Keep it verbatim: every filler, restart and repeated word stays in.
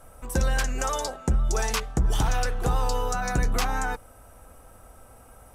Till I know, wait, I gotta go, I gotta grind.